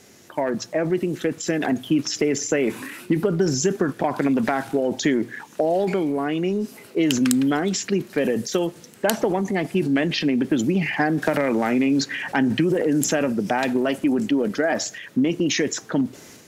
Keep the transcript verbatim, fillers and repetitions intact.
cards. Everything fits in and keeps stays safe. You've got the zippered pocket on the back wall too. All the lining is nicely fitted. So that's the one thing I keep mentioning, because we hand cut our linings and do the inside of the bag like you would do a dress, making sure it's completely